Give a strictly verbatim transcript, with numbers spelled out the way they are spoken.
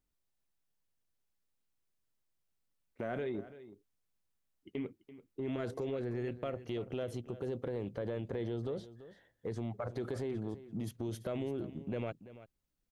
Claro, y, y, y más como ese es el partido clásico que se presenta ya entre ellos dos, es un partido que se disgu- disputa mu- demasiado.